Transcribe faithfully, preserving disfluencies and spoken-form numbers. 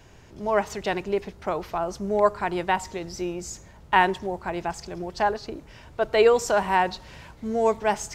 more atherogenic lipid profiles, more cardiovascular disease, and more cardiovascular mortality. But they also had more breast